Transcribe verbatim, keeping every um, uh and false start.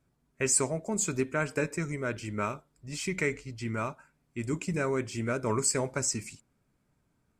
Elle se rencontre sur des plages d'Hateruma-jima, d'Ishigaki-jima et d'Okinawa-jima dans l'océan Pacifique.